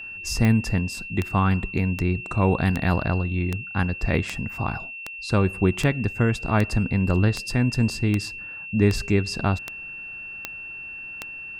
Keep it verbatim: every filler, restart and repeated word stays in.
sentence defined in the CoNLLU annotation file. So if we check the first item in the list sentences, this gives us